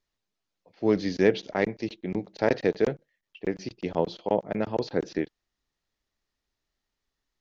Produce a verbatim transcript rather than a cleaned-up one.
Obwohl sie selbst eigentlich genug Zeit hätte, stellt sich die Hausfrau eine Haushaltshilfe.